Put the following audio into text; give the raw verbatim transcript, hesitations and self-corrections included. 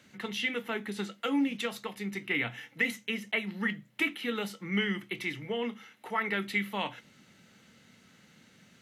Consumer Focus has only just got into gear. This is a ridiculous move. It is one Quango too far.